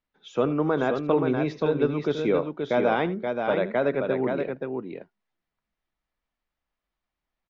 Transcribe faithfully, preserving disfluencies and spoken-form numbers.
Són nomenats pel Ministre d'Educació cada any per a cada categoria.